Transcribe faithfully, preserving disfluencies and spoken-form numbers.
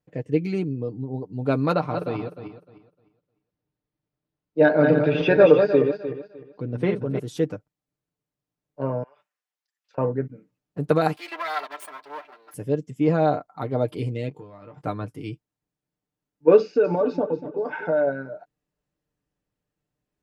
كانت رجلي م م مجمدة حرفيًا. يعني أنتم كنتوا في الشتا والّا في الصيف؟ كنا فين؟ كنا في الشتا. آه، صعب جدًا. أنت بقى احكِ لي بقى على مرسى مطروح لمّا سافرت فيها عجبك إيه هناك ورُحت عملت إيه؟ بُص، مرسى مطروح